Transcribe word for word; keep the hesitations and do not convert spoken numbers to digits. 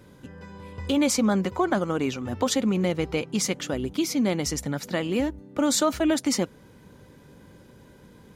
Είναι σημαντικό να γνωρίζουμε πώς ερμηνεύεται η σεξουαλική συνένεση στην Αυστραλία προς όφελος της